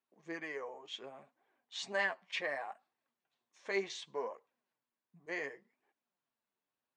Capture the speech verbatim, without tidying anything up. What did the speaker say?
videos, uh, Snapchat, Facebook, big.